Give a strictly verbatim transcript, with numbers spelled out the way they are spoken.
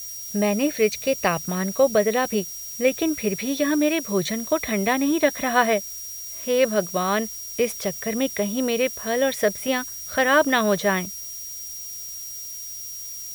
मैंने फ्रिज के तापमान को बदला भी, लेकिन फिर भी यह मेरे भोजन को ठंडा नहीं रख रहा है। हे भगवान, इस चक्कर में कहीं मेरे फल और सब्जियां खराब न हो जाएं।